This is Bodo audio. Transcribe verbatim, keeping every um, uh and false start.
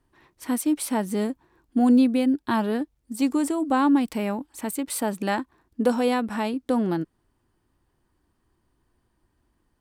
सासे फिसाजो मणिबेन आरो जिगुजौ बा मायथाइयाव सासे फिसाज्ला दहयाभाई दंमोन।